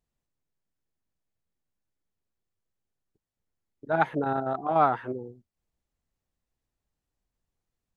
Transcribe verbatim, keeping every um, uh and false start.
لا احنا اه احنا